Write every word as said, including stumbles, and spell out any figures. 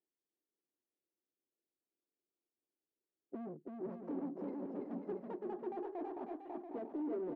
うん、うん、やってみて。やってみるね。